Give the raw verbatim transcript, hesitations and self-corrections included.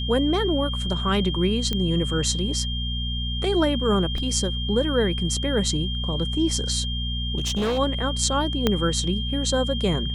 When men work for the high degrees in the universities, they labor on a piece of literary conspiracy called a thesis, which no one outside the university hears of again.